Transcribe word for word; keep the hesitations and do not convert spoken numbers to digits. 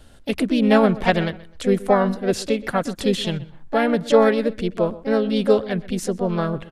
It could be no impediment to reforms of the state constitution by a majority of the people in a legal and peaceable mode.